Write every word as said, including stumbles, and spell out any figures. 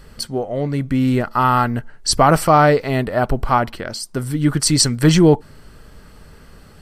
will only be on Spotify and Apple Podcasts. The, you could see some visual